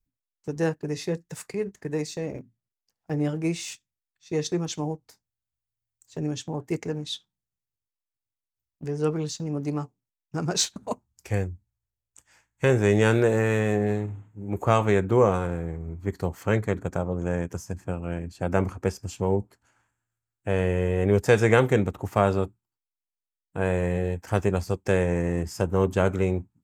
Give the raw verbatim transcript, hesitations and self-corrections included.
אתה יודע, כדי שיהיה תפקיד, כדי שאני ארגיש שיש לי משמעות, שאני משמעותית למישהו. וזו בגלל שאני מדהימה, מהמשמעות. כן. כן, זה עניין אה, מוכר וידוע, אה, ויקטור פרנקל כתב על זה את הספר, אה, שאדם מחפש משמעות. אה, אני מוצא את זה גם כן בתקופה הזאת. אה, התחלתי לעשות אה, סדנאות ג'אגלינג,